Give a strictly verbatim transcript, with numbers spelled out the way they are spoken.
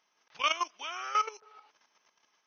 Woo, woo!